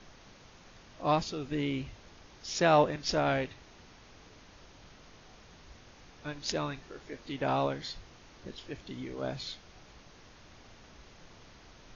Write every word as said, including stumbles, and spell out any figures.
also the sell inside. I'm selling for fifty dollars. That's fifty U S.